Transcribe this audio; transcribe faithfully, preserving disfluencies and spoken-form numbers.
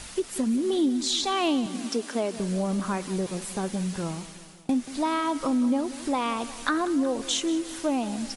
"It's a mean shame," declared the warm-hearted little Southern girl. "And flag or no flag, I'm your true friend."